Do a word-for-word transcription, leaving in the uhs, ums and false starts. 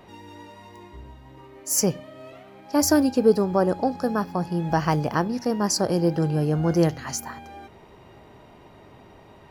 سه. کسانی که به دنبال عمق مفاهیم و حل عمیق مسائل دنیای مدرن هستند.